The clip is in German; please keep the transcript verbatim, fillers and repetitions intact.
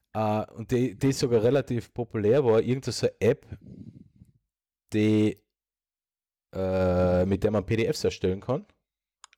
uh, und die, die sogar relativ populär war, irgendeine so App, die, uh, mit der man P D Fs erstellen kann.